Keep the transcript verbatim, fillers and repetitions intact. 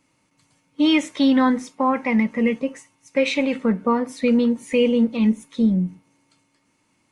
He is keen on sport and athletics, especially football, swimming, sailing and skiing.